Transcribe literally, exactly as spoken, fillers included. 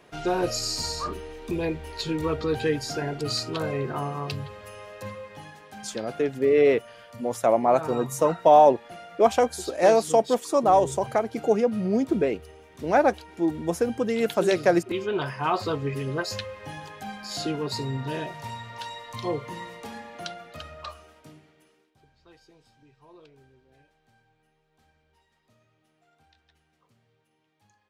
That's meant to replicate Santa's sleigh. Um... Tinha na T V, mostrava a maratona ah. de São Paulo. Eu achava que era só profissional, só cara que corria muito bem. Não era, você não poderia fazer aquela... Even a house over here, let's see what's in there. Oh. The place seems to be hollow in there.